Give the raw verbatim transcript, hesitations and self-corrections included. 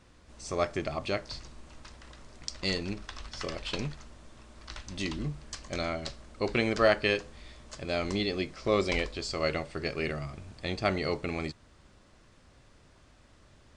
selected object in selection do, and uh, opening the bracket and then immediately closing it just so I don't forget later on. Anytime you open one of these